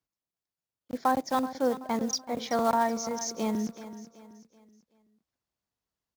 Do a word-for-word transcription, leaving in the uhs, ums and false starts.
He fights on foot and specializes in